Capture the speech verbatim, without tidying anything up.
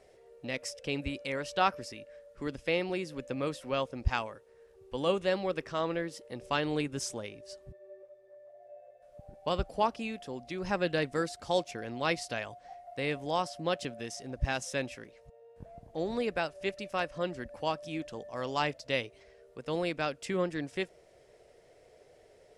Next came the aristocracy, who were the families with the most wealth and power. Below them were the commoners, and finally the slaves. While the Kwakiutl do have a diverse culture and lifestyle, they have lost much of this in the past century. Only about fifty-five hundred Kwakiutl are alive today, with only about two hundred fifty